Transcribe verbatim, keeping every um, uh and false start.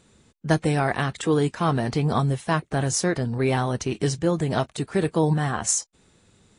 That they are actually commenting on the fact that a certain reality is building up to critical mass.